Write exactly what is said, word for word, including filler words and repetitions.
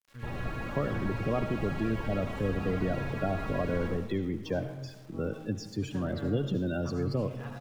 important because a lot of people do kind of throw the baby out with the bathwater. They do reject the institutionalized religion, and as a result,